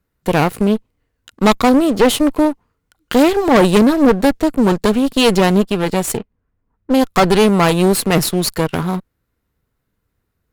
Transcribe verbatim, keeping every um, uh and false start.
اطراف میں مقامی جشن کو غیر معینہ مدت تک ملتوی کیے جانے کی وجہ سے میں قدرے مایوس محسوس کر رہا ہوں۔